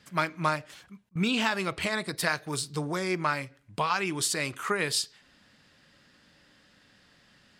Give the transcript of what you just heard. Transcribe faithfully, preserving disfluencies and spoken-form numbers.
My my me having a panic attack was the way my body was saying, Chris,